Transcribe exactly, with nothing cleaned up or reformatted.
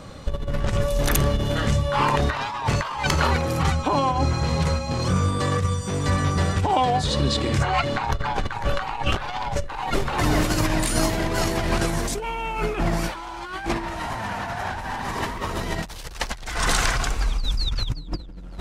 It's just gonna escape.